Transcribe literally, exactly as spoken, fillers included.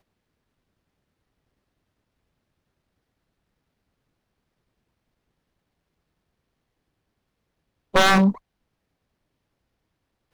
Con